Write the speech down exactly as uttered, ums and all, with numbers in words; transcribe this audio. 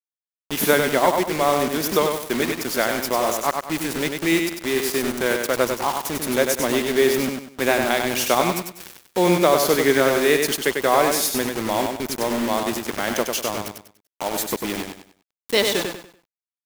Ich freue mich auch wieder mal in Düsseldorf in der Mitte zu sein, und zwar als aktives Mitglied. Wir sind äh, zweitausendachtzehn zum letzten Mal hier gewesen mit einem eigenen Stand. Und aus Solidarität zu Spectralis mit den Mountains wollen wir mal diesen Gemeinschaftsstand ausprobieren. Sehr schön.